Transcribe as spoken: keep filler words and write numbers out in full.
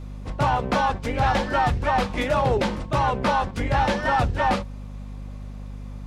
Bum bum, get out, rock, rock, get on. Bum bum, get out, rock, rock.